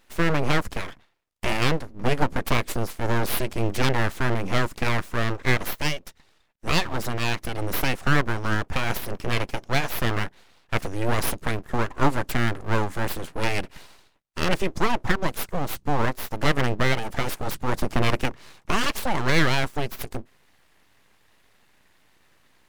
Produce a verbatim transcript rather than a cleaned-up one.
affirming healthcare, and legal protections for those seeking gender-affirming healthcare from out of state. That was enacted in the safe harbor law passed in Connecticut last summer after the U S Supreme Court overturned Roe versus Wade. And if you play public school sports, the governing body of high school sports in Connecticut, they actually allow athletes to compete